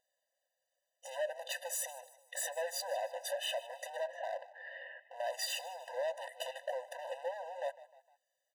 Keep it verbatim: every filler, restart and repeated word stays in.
E era do tipo assim, você vai zoar, você vai achar muito engraçado. Mas tinha um brother que ele comprou uma uma